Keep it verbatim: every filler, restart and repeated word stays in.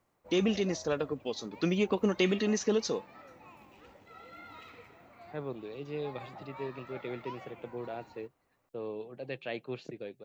Table tennis খেলাটা খুব পছন্দ। তুমি কি কখনো টেবিল টেনিস খেলেছো? হ্যাঁ বন্ধু, এই যে ভার্সিটিতে কিন্তু টেবিল টেনিসের একটা বোর্ড আছে, তো ওটাতে ট্রাই করছি কয়েকবার।